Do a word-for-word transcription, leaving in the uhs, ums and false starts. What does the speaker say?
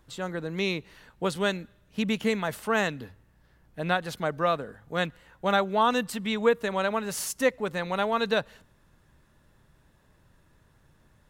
younger than me, was when he became my friend and not just my brother. When, when I wanted to be with him, when I wanted to stick with him, when I wanted to